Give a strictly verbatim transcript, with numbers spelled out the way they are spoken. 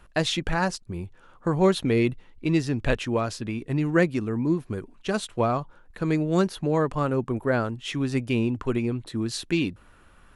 As she passed me, her horse made, in his impetuosity, an irregular movement, just while, coming once more upon open ground, she was again putting him to his speed.